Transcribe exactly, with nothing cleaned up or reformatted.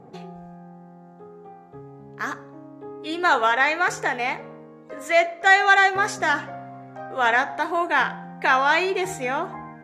あ、今笑いましたね。絶対笑いました。笑った方が可愛いですよ。